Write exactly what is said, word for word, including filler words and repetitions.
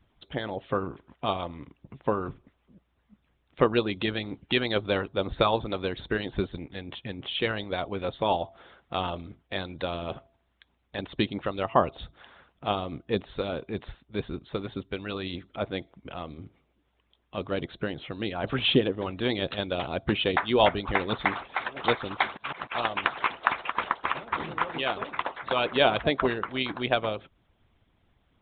panel for um, for for really giving giving of their themselves and of their experiences and, and, and sharing that with us all, um, and uh, and speaking from their hearts. Um, it's uh, it's this is so this has been really, I think, um, a great experience for me. I appreciate everyone doing it, and uh, I appreciate you all being here to listen. Listen. Um, yeah. So uh, yeah, I think we're we we have a